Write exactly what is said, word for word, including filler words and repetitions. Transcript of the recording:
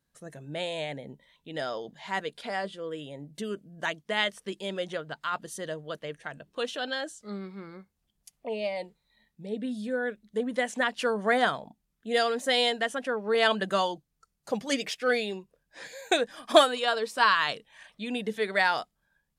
like a man and, you know, have it casually and do, like, that's the image of the opposite of what they've tried to push on us. Mm-hmm. And maybe you're, maybe that's not your realm. You know what I'm saying? That's not your realm to go complete extreme on the other side. You need to figure out,